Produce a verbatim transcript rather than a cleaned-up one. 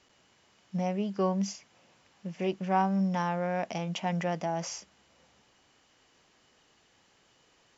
Mary Gomes Vikram Nair and Chandra Das